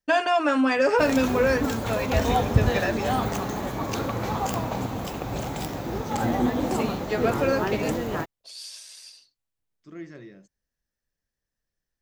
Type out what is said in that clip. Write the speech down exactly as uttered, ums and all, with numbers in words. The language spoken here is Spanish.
No, no, me muero, me muero de susto, dije así, muchas gracias. Sí, yo me acuerdo que... ¿Tú revisarías?